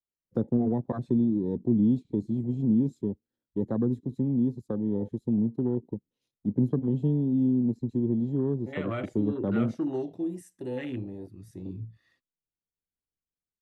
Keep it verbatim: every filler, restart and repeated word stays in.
tá com alguma parte ali é, política, e se divide nisso, e acaba discutindo nisso, sabe? Eu acho isso muito louco. E principalmente em- no sentido religioso, É, sabe? eu As acho, pessoas eu acabam. acho louco e estranho mesmo, assim.